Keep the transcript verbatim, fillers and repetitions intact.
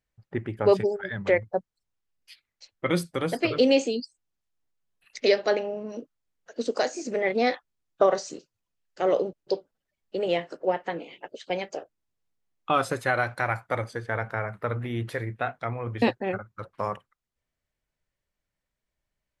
Tipikal siswa emang. Terus terus. Tapi terus. Ini sih yang paling aku suka sih sebenarnya Thor sih. Kalau untuk ini ya kekuatan ya, aku sukanya Thor. Oh, secara karakter, secara karakter di cerita kamu lebih suka mm-hmm. karakter Thor.